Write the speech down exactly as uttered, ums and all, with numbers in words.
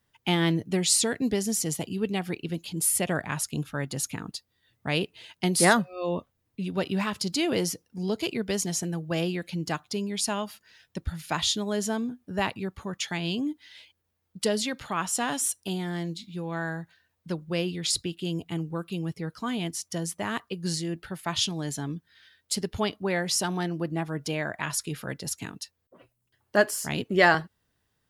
And there's certain businesses that you would never even consider asking for a discount, right? And yeah. so you, what you have to do is look at your business and the way you're conducting yourself, the professionalism that you're portraying. Does your process and your the way you're speaking and working with your clients, does that exude professionalism to the point where someone would never dare ask you for a discount? That's right. Yeah.